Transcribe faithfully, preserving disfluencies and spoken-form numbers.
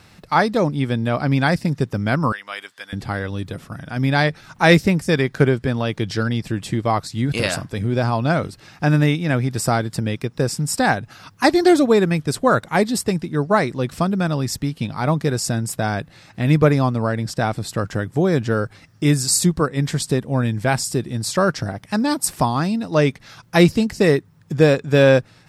I don't even know. I mean, I think that the memory might have been entirely different. I mean, I, I think that it could have been like a journey through Tuvok's youth yeah. or something. Who the hell knows? And then they, you know, he decided to make it this instead. I think there's a way to make this work. I just think that you're right. Like, fundamentally speaking, I don't get a sense that anybody on the writing staff of Star Trek Voyager is super interested or invested in Star Trek. And that's fine. Like, I think that the, the,